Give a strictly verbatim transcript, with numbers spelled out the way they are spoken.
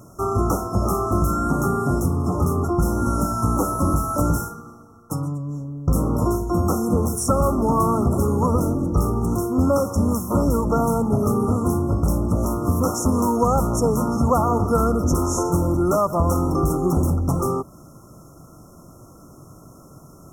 Needing someone who would make you feel brand new, fix you up, take you out, gonna just make love on you.